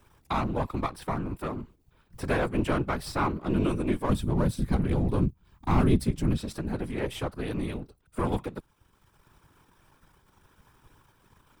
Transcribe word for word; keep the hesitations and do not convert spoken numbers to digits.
and welcome back to Farringdon Film. Today I've been joined by Sam and another new voice of Oasis Academy Oldham, R E teacher and assistant head of year Shogley and Neild, for a look at the